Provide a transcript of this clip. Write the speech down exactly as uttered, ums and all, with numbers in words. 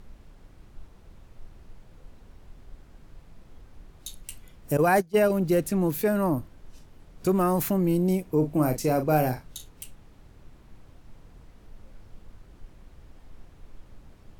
Ẹ̀wà jẹ́ oúnjẹ tí mo fẹ́ràn tó máa ń fún mi ní okun àti agbára.